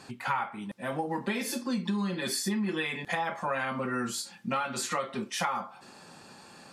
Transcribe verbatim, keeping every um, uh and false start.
copy. And what we're basically doing is simulating pad parameters non-destructive chop.